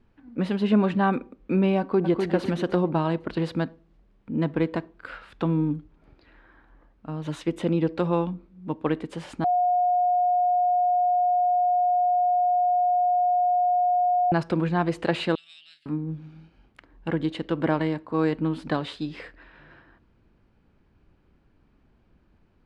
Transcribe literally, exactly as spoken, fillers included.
Myslím si, že možná my jako děcka jsme se toho báli, protože jsme nebyli tak v tom zasvěcený do toho, o politice se snažili. Nás to možná vystrašilo. Rodiče to brali jako jednu z dalších